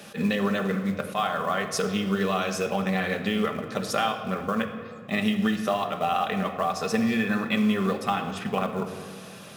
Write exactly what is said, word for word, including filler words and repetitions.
and they were never going to beat the fire, right? So he realized that the only thing I got to do, I'm going to cut this out, I'm going to burn it. And he rethought about, you know, process, and he did it in, in near real time, which people have